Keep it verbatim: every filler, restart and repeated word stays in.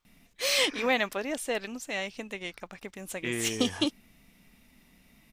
Y bueno, podría ser, no sé, hay gente que capaz que piensa que sí. Eh,